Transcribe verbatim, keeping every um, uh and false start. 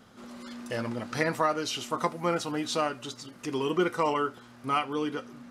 And I'm going to pan fry this just for a couple minutes on each side, just to get a little bit of color, not really to